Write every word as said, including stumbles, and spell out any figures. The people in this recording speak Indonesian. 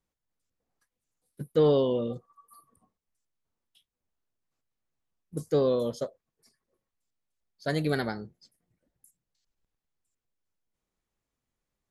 Betul, betul. So, soalnya gimana Bang?